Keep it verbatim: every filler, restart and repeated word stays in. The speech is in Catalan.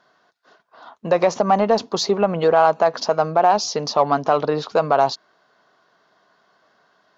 D'aquesta manera és possible millorar la taxa d'embaràs sense augmentar el risc d'embaràs.